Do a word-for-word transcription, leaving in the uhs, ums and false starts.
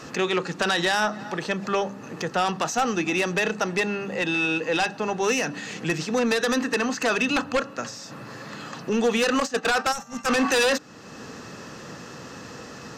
Creo que los que están allá, por ejemplo, que estaban pasando y querían ver también el, el acto, no podían. Y les dijimos inmediatamente, tenemos que abrir las puertas. Un gobierno se trata justamente de eso.